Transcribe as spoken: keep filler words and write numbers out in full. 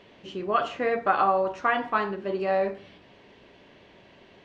usually watch her, but I'll try and find the video